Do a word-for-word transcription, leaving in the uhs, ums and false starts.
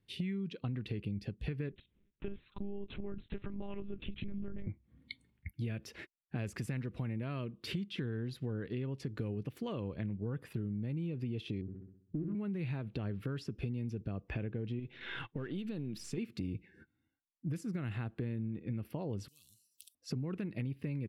huge undertaking to pivot the school towards different models of teaching and learning. Yet, as Cassandra pointed out, teachers were able to go with the flow and work through many of the issues, even when they have diverse opinions about pedagogy or even safety. This is going to happen in the fall as well. So more than anything,